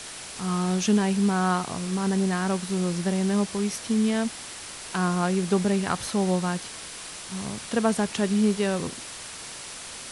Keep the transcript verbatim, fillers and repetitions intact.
Žena ich má, má na ne nárok z, z verejného poistenia a je dobre ich absolvovať. Treba začať hneď